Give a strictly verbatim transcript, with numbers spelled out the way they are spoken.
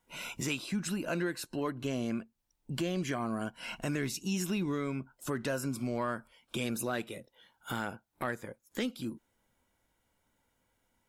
is a hugely underexplored game, game genre, and there's easily room for dozens more games like it. Uh, Arthur, thank you.